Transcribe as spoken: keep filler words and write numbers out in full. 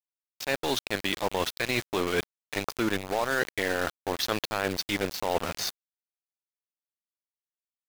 Samples can be almost any fluid, including water, air, or sometimes even solvents.